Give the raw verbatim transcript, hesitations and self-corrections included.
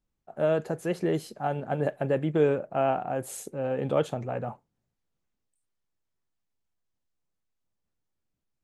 äh, tatsächlich an, an, an der Bibel äh, als äh, in Deutschland leider.